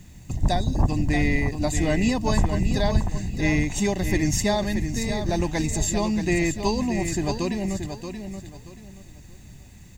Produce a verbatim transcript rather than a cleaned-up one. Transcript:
donde la ciudadanía pueda encontrar eh, georreferenciadamente la localización de todos los observatorios de nuestro